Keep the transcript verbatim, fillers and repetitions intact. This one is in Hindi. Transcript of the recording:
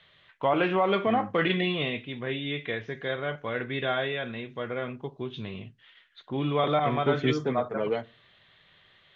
कॉलेज वालों को ना हम्म। पड़ी नहीं है कि भाई ये कैसे कर रहा है, पढ़ भी रहा है या नहीं पढ़ रहा है, उनको कुछ नहीं है। स्कूल वाला इनको हमारा जो फीस से मतलब है।